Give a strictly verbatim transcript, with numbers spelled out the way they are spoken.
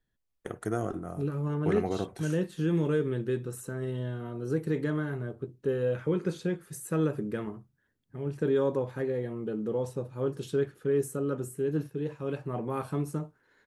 او كده، ولا لا، هو ما ولا ما لقيتش ما جربتش؟ لقيتش جيم قريب من البيت، بس يعني على ذكر الجامعة أنا كنت حاولت أشترك في السلة في الجامعة. حاولت رياضة وحاجة جنب الدراسة، فحاولت أشترك في فريق السلة، بس لقيت الفريق حوالي إحنا أربعة خمسة.